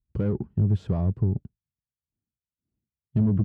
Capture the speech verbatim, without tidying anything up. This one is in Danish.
Brev, jeg vil svare på. Jeg må